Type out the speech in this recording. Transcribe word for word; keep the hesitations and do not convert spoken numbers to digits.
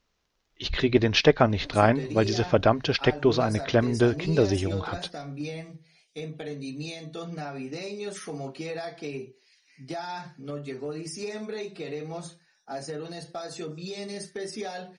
Ich kriege den Stecker nicht rein, weil diese verdammte Steckdose eine klemmende Kindersicherung hat. Ya nos llegó diciembre y queremos hacer un espacio bien especial